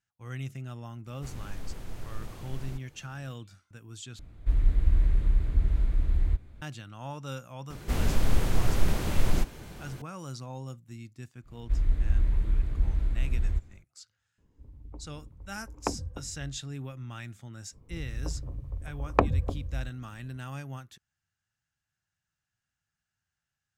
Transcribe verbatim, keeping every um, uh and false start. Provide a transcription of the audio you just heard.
or anything along those lines, or holding your child that was just, imagine all the all the pleasant things, as well as all of the difficult and what we would call negative things. So that's essentially what mindfulness is. I want you to keep that in mind, and now I want to